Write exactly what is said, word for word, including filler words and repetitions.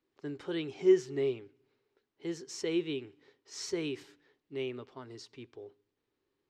than putting his name, his saving, safe name upon his people.